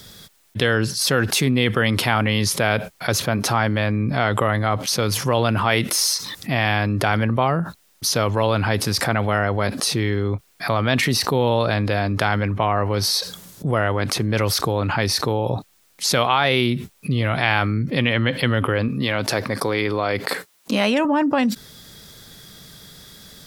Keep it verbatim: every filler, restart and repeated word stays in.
There's sort of two neighboring counties that I spent time in uh, growing up. So it's Rowland Heights and Diamond Bar. So Rowland Heights is kind of where I went to elementary school, and then Diamond Bar was where I went to middle school and high school. So I, you know, am an Im- immigrant, you know, technically, like... Yeah, you're one point...